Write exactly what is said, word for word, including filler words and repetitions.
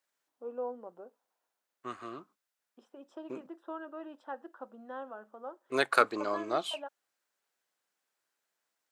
Öyle olmadı. Hı hı. İşte içeri girdik, sonra böyle içeride kabinler var falan. Ne kabini onlar? Mesela